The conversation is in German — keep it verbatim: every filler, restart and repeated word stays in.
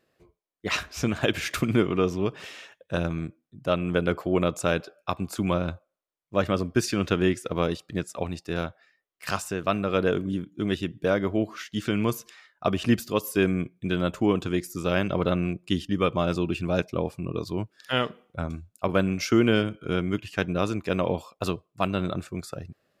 ja, so eine halbe Stunde oder so. Ähm, dann während der Corona-Zeit ab und zu mal, war ich mal so ein bisschen unterwegs, aber ich bin jetzt auch nicht der krasse Wanderer, der irgendwie irgendwelche Berge hochstiefeln muss. Aber ich liebe es trotzdem, in der Natur unterwegs zu sein. Aber dann gehe ich lieber mal so durch den Wald laufen oder so. Ja. Ähm, aber wenn schöne äh, Möglichkeiten da sind, gerne auch, also wandern in Anführungszeichen.